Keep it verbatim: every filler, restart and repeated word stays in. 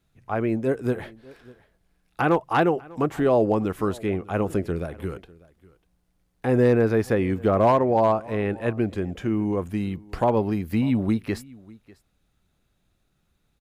I mean, they're they're. I don't. I don't. Montreal won their first game. I don't think they're that good. And then, as I say, you've got Ottawa and Edmonton, two of the probably the weakest